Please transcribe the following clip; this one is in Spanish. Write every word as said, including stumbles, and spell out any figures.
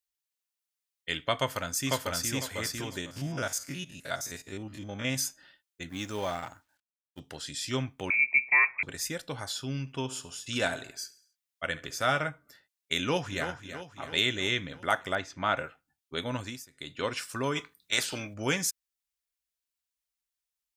El Papa Francisco, Francisco ha sido objeto de duras críticas este último mes debido a su posición política sobre ciertos asuntos sociales. Para empezar, elogia a B L M, Black Lives Matter. Luego nos dice que George Floyd es un buen